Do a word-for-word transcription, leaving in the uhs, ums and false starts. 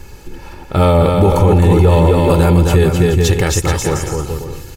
بکنه یا آدمی که شکست نخوره.